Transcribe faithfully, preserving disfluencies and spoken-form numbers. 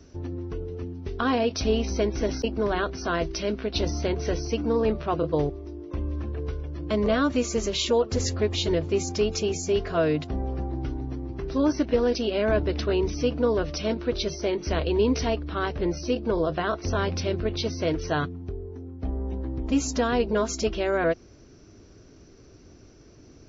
I A T sensor signal outside temperature sensor signal improbable. And now this is a short description of this D T C code. Plausibility error between signal of temperature sensor in intake pipe and signal of outside temperature sensor. This diagnostic error